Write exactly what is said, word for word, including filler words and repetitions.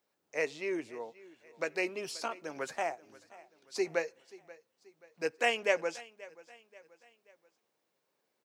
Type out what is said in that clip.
as usual, but they knew something was happening. See, but the thing that was